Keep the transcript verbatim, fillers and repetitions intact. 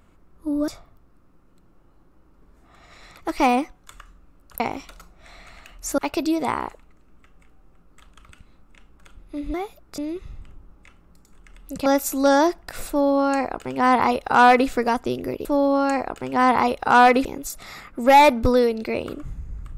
What? Okay. Okay. So I could do that. What? Okay, let's look for, oh my god, I already forgot the ingredient. For, oh my god, I already, red, blue, and green.